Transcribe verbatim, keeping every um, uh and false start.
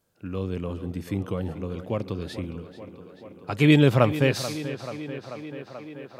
Lo de los veinticinco años, lo del cuarto de siglo. Aquí viene el francés.